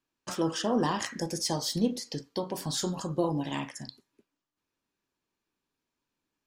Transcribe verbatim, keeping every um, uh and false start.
vloog zo laag dat het zelfs nipt de toppen van sommige bomen raakte.